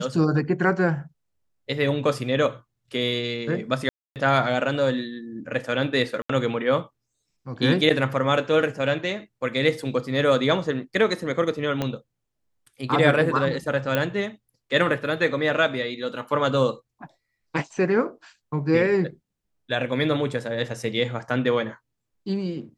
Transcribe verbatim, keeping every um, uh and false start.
No sé. ¿Eso de qué trata? Es de un cocinero que ¿Sí? básicamente está agarrando el restaurante de su hermano que murió Ok, y quiere transformar todo el restaurante porque él es un cocinero, digamos, el- creo que es el mejor cocinero del mundo. Y ah, quiere pero agarrar ese, tra- vamos. ese restaurante, que era un restaurante de comida rápida, y lo transforma todo. ¿En serio? Ok. Sí, la recomiendo mucho esa, esa serie, es bastante buena. ¿Y